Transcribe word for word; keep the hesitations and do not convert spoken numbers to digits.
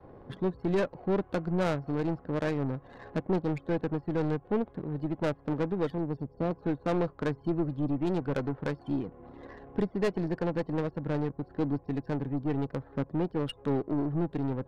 прошло в селе Хортогна Заларинского района. Отметим, что этот населенный пункт в две тысячи девятнадцатом году вошел в ассоциацию самых красивых деревень и городов России. Председатель Законодательного собрания Иркутской области Александр Ведерников отметил, что у внутреннего